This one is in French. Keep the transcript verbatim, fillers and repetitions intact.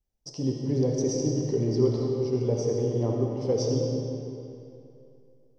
Est-ce qu'il est plus accessible que les autres jeux de la série et un peu plus facile?